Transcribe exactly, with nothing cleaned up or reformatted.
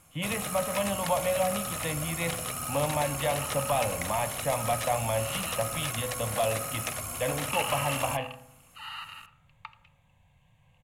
Hiris macam mana lobak merah ni? Kita hiris memanjang tebal macam batang mancis, tapi dia tebal sikit. Dan untuk bahan-bahan